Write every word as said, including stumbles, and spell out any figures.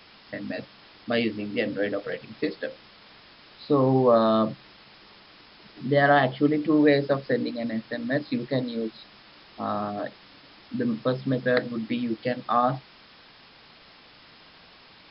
M S by using the Android operating system. So uh, there are actually two ways of sending an S M S. You can use uh, the first method would be you can ask